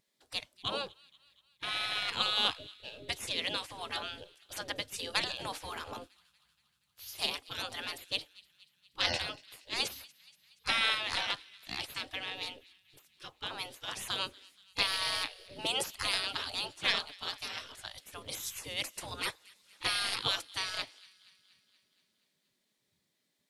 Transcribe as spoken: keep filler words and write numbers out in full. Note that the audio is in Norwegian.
Om, om, betyr det noe for hvordan, altså det betyr jo vel noe for hvordan man ser på andre mennesker på et eller annet vis. Jeg har et eksempel med min pappa og min far som eh, minst en dag klager på at jeg har så utrolig sur tone, eh, og at